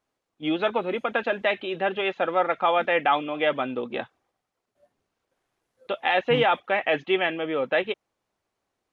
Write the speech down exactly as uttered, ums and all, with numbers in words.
User को थोड़ी पता चलता है कि इधर जो ये सर्वर रखा हुआ था डाउन हो गया, बंद हो गया। तो ऐसे ही आपका एस डी वैन में भी होता है कि